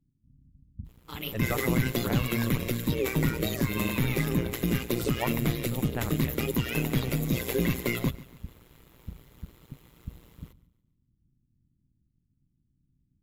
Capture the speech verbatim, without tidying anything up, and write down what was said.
And got going round this way. Swung himself down again.